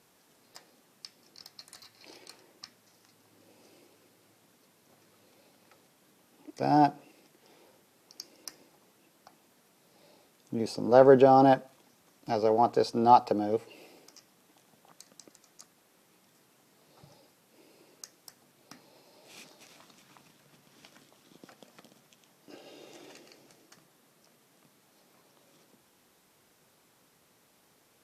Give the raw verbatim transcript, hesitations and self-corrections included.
That. Use some leverage on it, as I want this not to move.